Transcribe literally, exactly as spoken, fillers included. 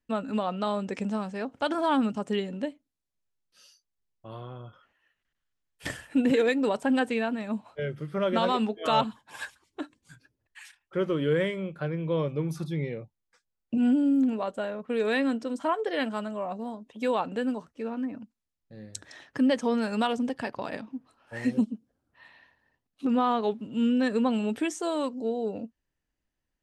만 음악 안 나오는데 괜찮으세요? 다른 사람은 다 들리는데? 아, 근데 여행도 마찬가지긴 하네요. 네, 불편하긴 나만 못 하겠지만, 가. 그래도 여행 가는 건 너무 소중해요. 음, 맞아요. 그리고 여행은 좀 사람들이랑 가는 거라서 비교가 안 되는 것 같기도 하네요. 네. 근데 저는 음악을 선택할 거예요. 어, 음악 없는, 음악 너무 필수고,